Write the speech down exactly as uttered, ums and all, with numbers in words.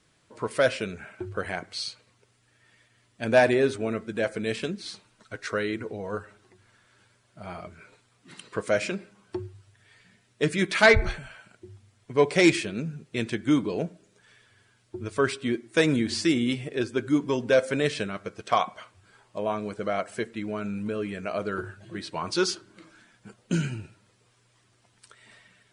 profession, perhaps. And that is one of the definitions, a trade or uh, profession. If you type vocation into Google, the first you, thing you see is the Google definition up at the top, along with about fifty-one million other responses.